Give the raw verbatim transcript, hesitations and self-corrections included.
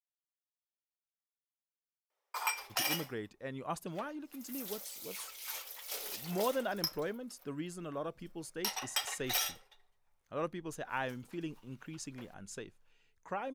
to immigrate, and you ask them, why are you looking to leave? What's what's more than unemployment? The reason a lot of people state is safety. A lot of people say, I'm feeling increasingly unsafe. Crime